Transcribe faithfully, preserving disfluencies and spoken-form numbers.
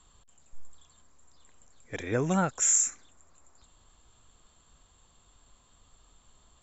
релакс